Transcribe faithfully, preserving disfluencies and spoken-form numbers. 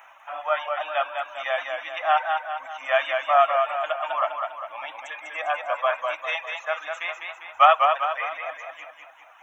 ko bayin Allah ku kiyaye bid'a ku kiyaye fara al'amura domin ita bid'a gaba ɗaya sharri babu alkhairi